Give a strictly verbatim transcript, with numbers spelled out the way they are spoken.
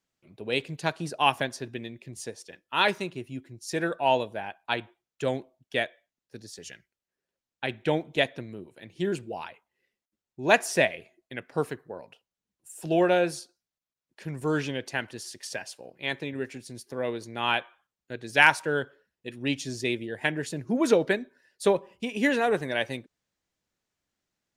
the way Kentucky's offense had been inconsistent. I think if you consider all of that, I don't get the decision. I don't get the move. And here's why. Let's say, in a perfect world, Florida's conversion attempt is successful. Anthony Richardson's throw is not a disaster. It reaches Xavier Henderson, who was open. So he, here's another thing that I think